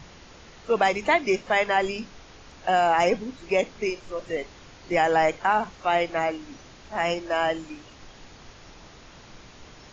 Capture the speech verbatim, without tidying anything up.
So by the time they finally uh, are able to get things sorted, they are like, ah, finally, finally.